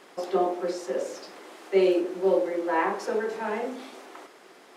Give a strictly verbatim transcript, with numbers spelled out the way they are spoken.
don't persist. They will relax over time.